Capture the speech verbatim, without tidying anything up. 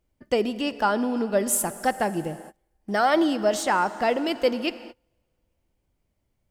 ತೆರಿಗೆ ಕಾನೂನುಗಳು ಸಖತ್ತಾಗಿದೆ! ನಾನ್ ಈ ವರ್ಷ ಕಡ್ಮೆ ತೆರಿಗೆ